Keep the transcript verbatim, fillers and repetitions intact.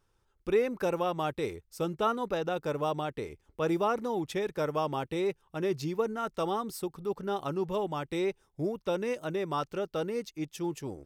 પ્રેમ કરવા માટે, સંતાનો પેદા કરવા માટે, પરિવારનો ઉછેર કરવા માટે અને જીવનના તમામ સુખ દુઃખના અનુભવ માટે હું તને અને માત્ર તને જ ઇચ્છું છું.